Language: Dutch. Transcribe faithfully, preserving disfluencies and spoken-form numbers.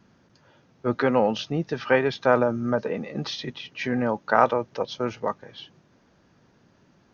We kunnen ons niet tevreden stellen met een institutioneel kader dat zo zwak is.